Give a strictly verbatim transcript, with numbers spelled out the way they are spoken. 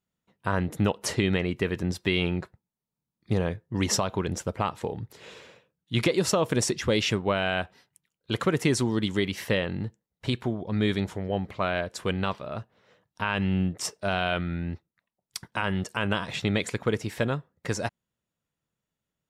and not too many dividends being, you know, recycled into the platform, you get yourself in a situation where liquidity is already really thin. People are moving from one player to another, and um, and and that actually makes liquidity thinner because